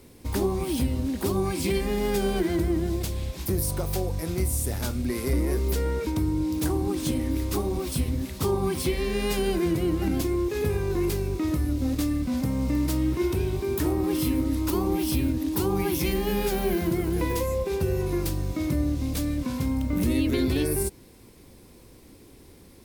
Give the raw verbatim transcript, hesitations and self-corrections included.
God jul, god jul. Du ska få en nissehemlighet. God jul, god jul, god jul. God jul, god jul, god jul. Vi vill nissa.